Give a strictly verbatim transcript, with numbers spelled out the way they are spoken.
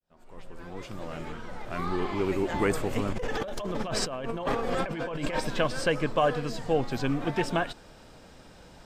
Of course, it was emotional, and I'm really grateful for them. On the plus side, not everybody gets the chance to say goodbye to the supporters, and with this match